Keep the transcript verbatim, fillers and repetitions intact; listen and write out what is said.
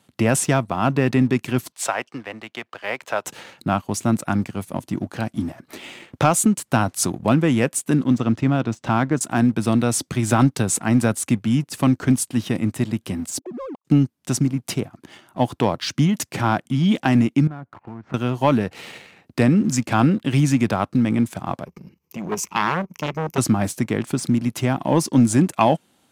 der es ja war, der den Begriff Zeitenwende geprägt hat nach Russlands Angriff auf die Ukraine. Passend dazu wollen wir jetzt in unserem Thema des Tages ein besonders brisantes Einsatzgebiet von künstlicher Intelligenz, das Militär. Auch dort spielt K I eine immer größere Rolle, denn sie kann riesige Datenmengen verarbeiten. Die U S A geben das meiste Geld fürs Militär aus und sind auch